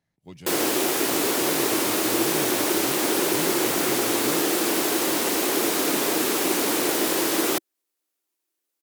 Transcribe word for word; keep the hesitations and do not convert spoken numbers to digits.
Hoca.